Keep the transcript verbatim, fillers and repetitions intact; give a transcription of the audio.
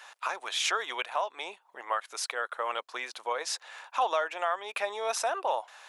I was sure you would help me, remarked the Scarecrow in a pleased voice. How large an army can you assemble?